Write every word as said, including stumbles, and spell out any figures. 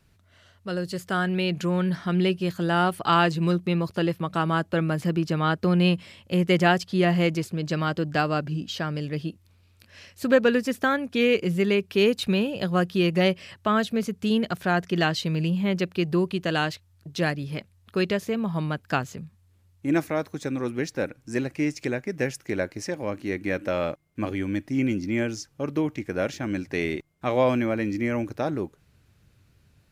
बलूचिस्तान में ड्रोन हमले के ख़िलाफ़ आज मुल्क में मुख्तलिफ़ मकामात पर मजहबी जमातों ने एहतजाज किया है, जिसमें जमात-उद-दावा भी शामिल रही। सुबह बलूचिस्तान के ज़िले केच में अगवा किए गए पाँच में से तीन अफराद की लाशें मिली हैं, जबकि दो की तलाश जारी है। कोयटा से मोहम्मद कासिम। इन अफराद को चंद रोज़ बेशतर ज़िला केच के इलाके दश्त के इलाके से अगवा किया गया था। मग़यूम में तीन इंजीनियर्स और दो ठेकेदार शामिल थे। अगवा होने वाले इंजीनियरों का ताल्लुक